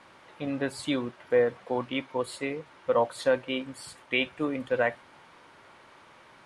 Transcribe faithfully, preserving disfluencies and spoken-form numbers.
In the suite, where Cody, Posey, Rockstar Games, Take-Two Interactive